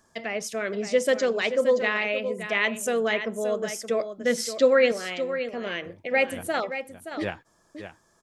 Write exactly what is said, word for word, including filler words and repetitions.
by storm. He's just such a likable guy. His dad's so likable. The story, the storyline, come on, it writes itself. It writes itself. Yeah, yeah.